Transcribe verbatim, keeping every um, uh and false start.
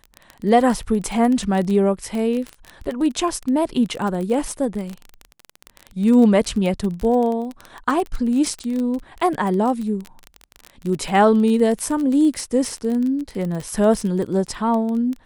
Let us pretend, my dear Octave, that we just met each other yesterday. You met me at a ball, I pleased you, and I love you. You tell me that some leagues distant, in a certain little town,